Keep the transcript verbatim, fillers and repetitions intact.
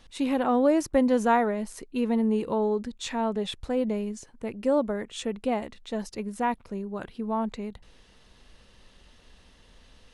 She had always been desirous, even in the old, childish playdays, that Gilbert should get just exactly what he wanted.